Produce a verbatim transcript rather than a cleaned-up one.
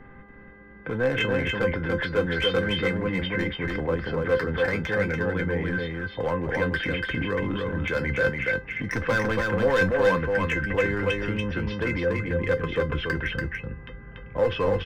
The National League attempted to extend their seven-game winning streak with the likes of veterans Hank Aaron and Willie Mays, along with youngsters Pete Rose and Johnny Bench. You can find links to more info on the featured players, teams, and stadia in the episode description. Also,